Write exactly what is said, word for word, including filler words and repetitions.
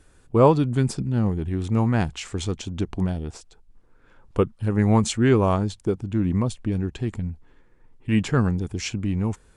Well did Vincent know that he was no match for such a diplomatist. But having once realized that the duty must be undertaken, he determined that there should be no